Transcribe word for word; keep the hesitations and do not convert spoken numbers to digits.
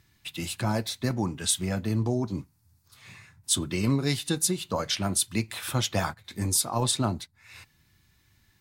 Wichtigkeit der Bundeswehr den Boden. Zudem richtet sich Deutschlands Blick verstärkt ins Ausland.